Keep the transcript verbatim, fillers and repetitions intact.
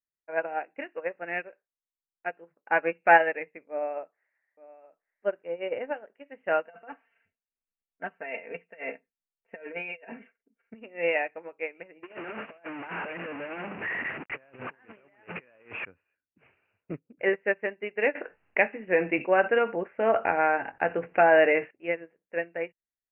La verdad, creo que voy a poner a tus, a mis padres, tipo, tipo, porque es, qué sé yo, capaz, no sé, viste, se olvidan, ni idea, como que les diría, no, juegan más a veces, ¿no? Claro, porque les queda a ellos. El sesenta y tres, casi sesenta y cuatro, puso a, a tus padres, y el treinta y